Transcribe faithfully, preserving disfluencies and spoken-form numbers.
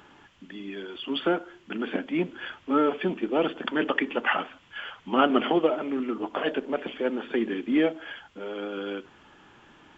بسوسة بالمسعدين في انتظار استكمال بقية الأبحاث. مع الملحوظة أن الوقائع تتمثل في أن السيدة هذه